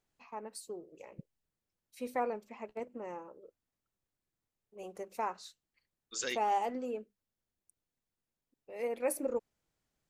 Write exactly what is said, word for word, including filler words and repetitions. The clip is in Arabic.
نفسه يعني. في فعلا في حاجات ما ما تنفعش. زي. فقال لي الرسم